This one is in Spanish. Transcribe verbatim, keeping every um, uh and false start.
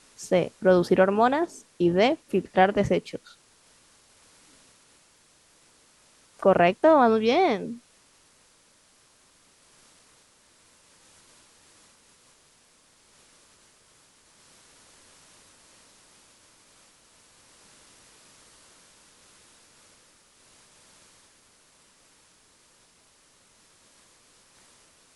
C, producir hormonas y D, filtrar desechos. Correcto, va muy bien.